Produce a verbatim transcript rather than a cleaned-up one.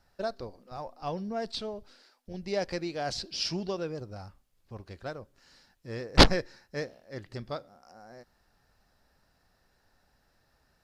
trato. Aún no ha hecho un día que digas sudo de verdad, porque claro, eh, eh, el tiempo...